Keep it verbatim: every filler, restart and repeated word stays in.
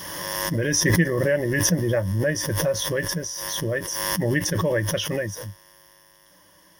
Bereziki lurrean ibiltzen dira, nahiz eta zuhaitzez zuhaitz mugitzeko gaitasuna izan.